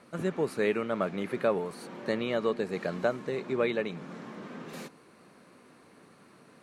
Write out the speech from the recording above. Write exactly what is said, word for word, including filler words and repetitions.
Además de poseer una magnífica voz, tenía dotes de cantante y bailarín.